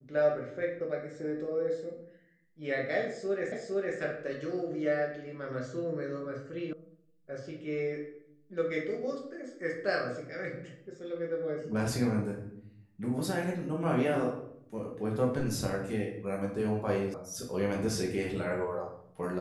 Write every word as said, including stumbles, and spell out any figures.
templado perfecto para que se dé todo eso. Y acá el sur es, el sur es harta lluvia, clima más húmedo, más frío. Así que lo que tú gustes está, básicamente. Eso es lo que te puedo decir. Básicamente. No, vos sabés que no me había pu- puesto a pensar que realmente es un país, obviamente sé que es largo, ¿verdad? Por